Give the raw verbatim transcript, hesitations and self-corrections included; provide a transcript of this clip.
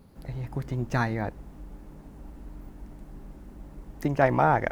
ไอ้เหี้ยกูจริงใจอ่ะจริงใจมากอ่ะ